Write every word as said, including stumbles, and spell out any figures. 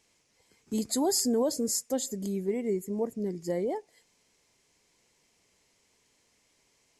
Yettwassen wass n seṭṭac deg yebrir deg tmurt n Lezzayer?